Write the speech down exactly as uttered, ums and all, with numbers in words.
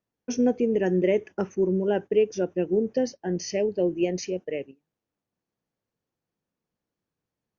No tindran dret a formular pregs o preguntes en seu d'audiència prèvia.